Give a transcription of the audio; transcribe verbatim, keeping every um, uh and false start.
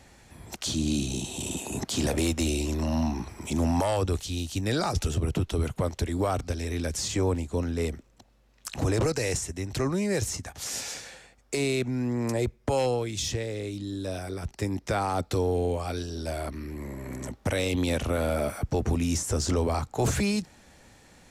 chi, chi la vede in un, in un modo, chi, chi nell'altro, soprattutto per quanto riguarda le relazioni con le, con le proteste dentro l'università. E, e poi c'è il, l'attentato al um, premier populista slovacco Fico.